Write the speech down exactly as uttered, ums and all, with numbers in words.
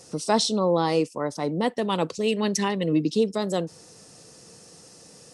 professional life, or if I met them on a plane one time and we became friends on